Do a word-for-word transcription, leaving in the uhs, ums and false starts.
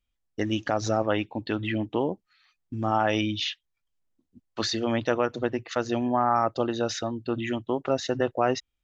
ele casava aí com o teu disjuntor, mas possivelmente agora tu vai ter que fazer uma atualização no teu disjuntor para se adequar a esse